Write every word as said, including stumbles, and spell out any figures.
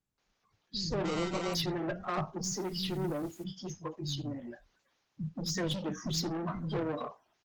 Sur le relationnel A est sélectionné dans l'effectif professionnel. Il s'agit de Fousseni Diawara.